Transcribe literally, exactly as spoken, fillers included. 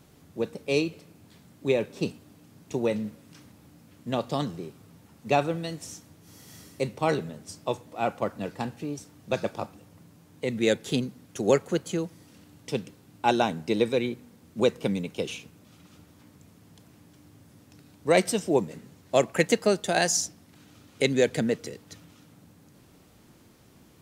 With aid, we are keen to win not only governments and parliaments of our partner countries, but the public. And we are keen to work with you to align delivery with communication. Rights of women are critical to us, and we are committed